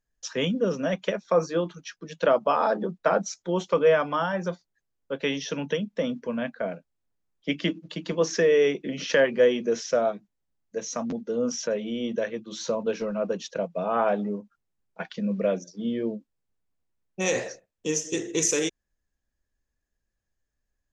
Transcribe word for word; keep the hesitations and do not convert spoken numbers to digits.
rendas, né, quer fazer outro tipo de trabalho, tá disposto a ganhar mais, só que a gente não tem tempo, né, cara? O que, que, que, que você enxerga aí dessa, dessa mudança aí, da redução da jornada de trabalho aqui no Brasil? É, esse, esse aí